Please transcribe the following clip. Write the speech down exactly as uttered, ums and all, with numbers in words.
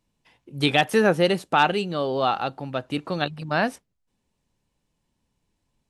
¿Llegaste a hacer sparring o a, a combatir con alguien más?